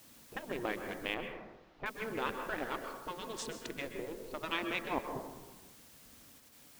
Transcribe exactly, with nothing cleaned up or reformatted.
Tell me, my good man, have you not, perhaps, a little soup to give me, so that I may go?